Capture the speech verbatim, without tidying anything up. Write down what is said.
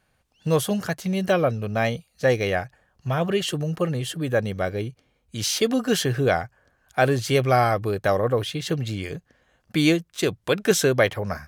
नसुं खाथिनि दालान लुनाय जायगाया माब्रै सुबुंफोरनि सुबिदानि बागै इसेबो गोसो होआ आरो जेब्लाबो दावराव-दावसि सोमजियो, बेयो जोबोद गोसो बायथावना!